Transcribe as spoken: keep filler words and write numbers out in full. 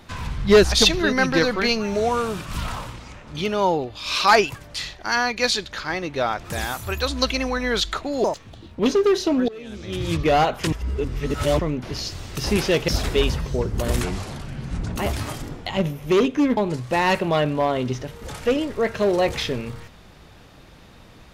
Yes, I seem to remember different. there being more, you know, height. I guess it kind of got that, but it doesn't look anywhere near as cool. Wasn't there some way you got from the from the C-Sec spaceport landing? I I vaguely recall in the back of my mind just a faint recollection